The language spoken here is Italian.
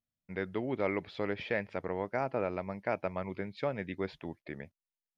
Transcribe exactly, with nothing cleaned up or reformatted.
ed è dovuto all'obsolescenza provocata dalla mancata manutenzione di quest'ultimi.